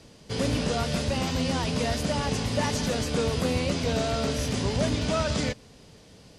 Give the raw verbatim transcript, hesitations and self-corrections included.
When you fuck a family, I guess that's, that's just the way it goes. But when you fuck your